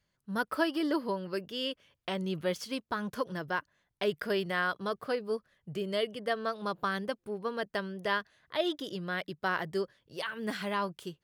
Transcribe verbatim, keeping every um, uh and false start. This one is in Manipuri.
ꯃꯈꯣꯏꯒꯤ ꯂꯨꯍꯣꯡꯕꯒꯤ ꯑꯦꯟꯅꯤꯚꯔꯁꯔꯤ ꯄꯥꯡꯊꯣꯛꯅꯕ ꯑꯩꯈꯣꯏꯅ ꯃꯈꯣꯏꯕꯨ ꯗꯤꯅꯔꯒꯤꯗꯃꯛ ꯃꯄꯥꯟꯗ ꯄꯨꯕ ꯃꯇꯝꯗ ꯑꯩꯒꯤ ꯏꯃꯥ ꯏꯄꯥ ꯑꯗꯨ ꯌꯥꯝꯅ ꯍꯔꯥꯎꯈꯤ꯫